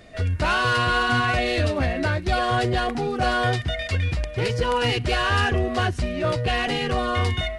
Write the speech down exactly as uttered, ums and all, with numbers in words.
Kae wena nyonya mura, kicho ekiaru masio keriro.